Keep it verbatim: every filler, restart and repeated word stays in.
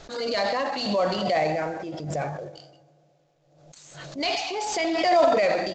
हमने क्या कहा, फ्री बॉडी डायग्राम थी एक एग्जांपल। नेक्स्ट है सेंटर ऑफ ग्रेविटी।